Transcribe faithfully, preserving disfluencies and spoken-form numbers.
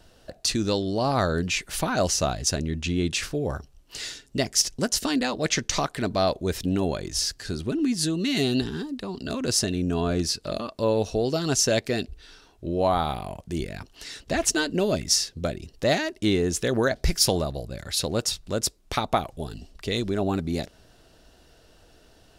to the large file size on your G H four. Next, let's find out what you're talking about with noise, because when we zoom in, I don't notice any noise. Uh-oh, hold on a second. Wow, yeah, that's not noise, buddy. That is there. We're at pixel level there. So let's let's pop out one. Okay, we don't want to be at